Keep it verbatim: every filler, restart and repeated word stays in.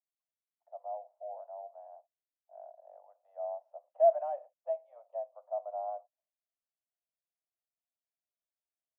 come out four and oh, man. Uh, it would be awesome. Kevin, I thank you again for coming on.